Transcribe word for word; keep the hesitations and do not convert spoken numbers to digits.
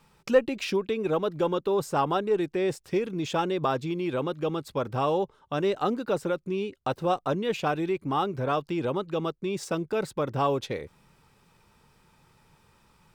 Athletic shooting રમતગમતો સામાન્ય રીતે સ્થિર નિશાનેબાજીની રમતગમત સ્પર્ધાઓ અને અંગકસરતની અથવા અન્ય શારીરિક માંગ ધરાવતી રમતગમતની સંકર સ્પર્ધાઓ છે.